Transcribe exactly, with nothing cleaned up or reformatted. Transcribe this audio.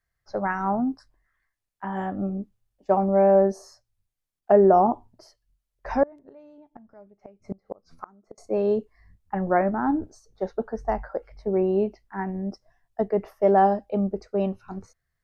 around um, genres a lot. Currently, I'm gravitating towards fantasy and romance just because they're quick to read and a good filler in between fantasy